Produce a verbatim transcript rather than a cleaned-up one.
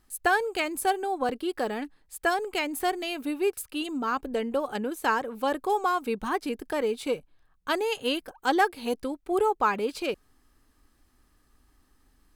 સ્તન કેન્સરનું વર્ગીકરણ સ્તન કેન્સરને વિવિધ સ્કીમ માપદંડો અનુસાર વર્ગોમાં વિભાજિત કરે છે અને એક અલગ હેતુ પૂરો પાડે છે.